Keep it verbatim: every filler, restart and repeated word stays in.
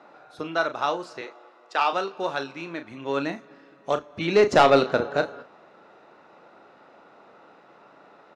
सुंदर भाव से चावल को हल्दी में भिगो लें और पीले चावल कर कर